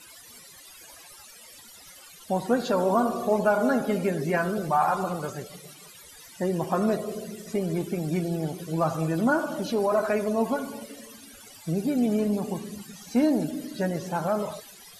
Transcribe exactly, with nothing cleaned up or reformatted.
Осылайша оған қолдарынан келген зиянның барлығын жасайды. Ей Мұхаммед, сен ертең еліңнен қуыласың деді ма? Кеше Уарақа ибн Науфал, неге мен елімнен қуылдым? Сен және саған